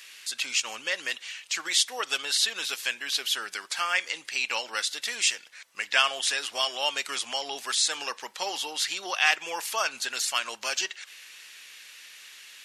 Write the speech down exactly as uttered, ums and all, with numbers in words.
constitutional amendment to restore them as soon as offenders have served their time and paid all restitution. McDonald says while lawmakers mull over similar proposals, he will add more funds in his final budget.